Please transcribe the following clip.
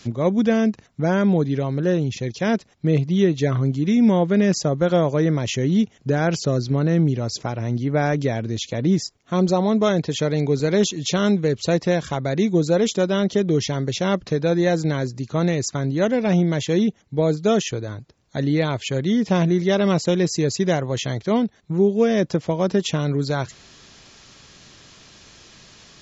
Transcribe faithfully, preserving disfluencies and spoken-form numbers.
بودند و مدیر عامل این شرکت مهدی جهانگیری معاون سابق آقای مشایی در سازمان میراث فرهنگی و گردشگری است. همزمان با انتشار این گزارش چند وبسایت خبری گزارش دادند که دوشنبه شب تعدادی از نزدیکان اسفندیار رحیم مشایی بازداشت شدند. علی افشاری، تحلیلگر مسائل سیاسی در واشنگتن، وقوع اتفاقات چند روز اخیر